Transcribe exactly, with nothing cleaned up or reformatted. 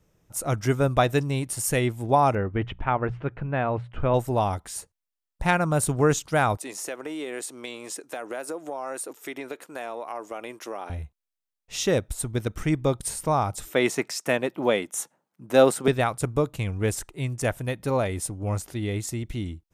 are driven by the need to save water, which powers the canal's twelve locks. Panama's worst drought in seventy years means that reservoirs feeding the canal are running dry. Ships with a pre-booked slot face extended waits. Those without a booking risk indefinite delays, warns the A C P.